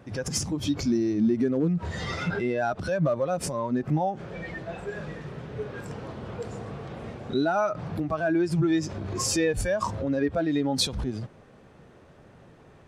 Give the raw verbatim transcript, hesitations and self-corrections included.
C'est catastrophique les, les gunruns. Et après, bah voilà, enfin honnêtement, là, comparé à l'E S W C F R, on n'avait pas l'élément de surprise.